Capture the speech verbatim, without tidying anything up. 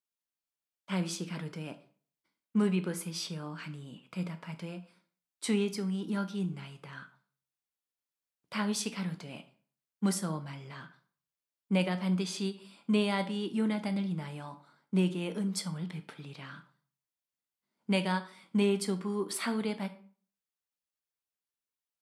다윗이 가로되 무비보셋이여 하니 대답하되 주의 종이 여기 있나이다. 다윗이 가로되 무서워 말라. 내가 반드시 내 아비 요나단을 인하여 내게 은총을 베풀리라. 내가 내 조부 사울의 밭